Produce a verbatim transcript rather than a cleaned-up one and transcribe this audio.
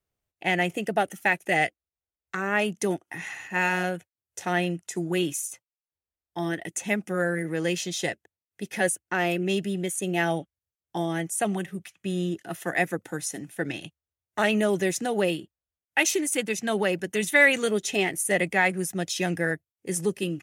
And I think about the fact that I don't have time to waste on a temporary relationship because I may be missing out on someone who could be a forever person for me. I know there's no way, I shouldn't say there's no way, but there's very little chance that a guy who's much younger is looking